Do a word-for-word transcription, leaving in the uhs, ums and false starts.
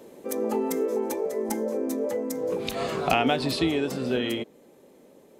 Um, as you see, this is a